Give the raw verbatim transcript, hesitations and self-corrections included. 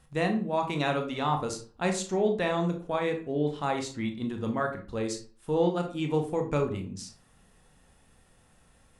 Then, walking out of the office, I strolled down the quiet old high street into the marketplace, full of evil forebodings.